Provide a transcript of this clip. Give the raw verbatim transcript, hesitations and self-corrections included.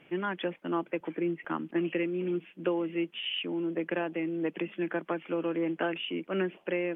În această noapte cuprins cam între minus douăzeci și unu de grade în depresiunea Carpaților Orientali și până spre